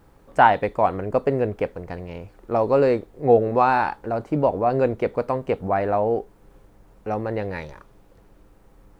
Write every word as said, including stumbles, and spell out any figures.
จ่ายไปก่อนมันก็เป็นเงินเก็บเหมือนกันไงเราก็เลยงงว่าแล้วที่บอกว่าเงินเก็บก็ต้องเก็บไว้แล้วแล้วมันยังไงอ่ะ